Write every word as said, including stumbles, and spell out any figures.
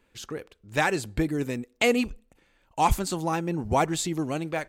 script. That is bigger than any offensive lineman, wide receiver, running back,